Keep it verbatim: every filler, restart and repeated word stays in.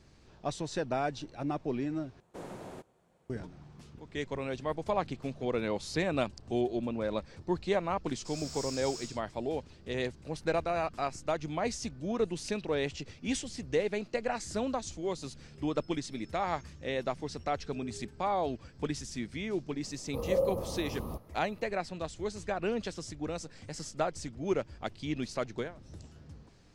a sociedade anapolina. Ok, Coronel Edmar, vou falar aqui com o Coronel Sena, ou, ou Manuela, porque Anápolis, como o Coronel Edmar falou, é considerada a, a cidade mais segura do Centro-Oeste. Isso se deve à integração das forças do, da Polícia Militar, é, da Força Tática Municipal, Polícia Civil, Polícia Científica, ou seja, a integração das forças garante essa segurança, essa cidade segura aqui no estado de Goiás?